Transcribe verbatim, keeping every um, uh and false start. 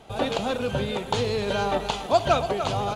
घर भी तेरा